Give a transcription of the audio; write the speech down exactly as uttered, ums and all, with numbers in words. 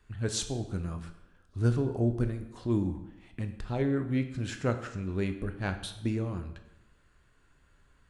has spoken of, little opening clue, entire reconstruction lay perhaps beyond.